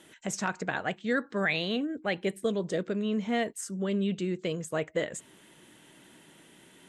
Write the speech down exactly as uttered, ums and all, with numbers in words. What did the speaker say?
has talked about, like your brain, like gets little dopamine hits when you do things like this.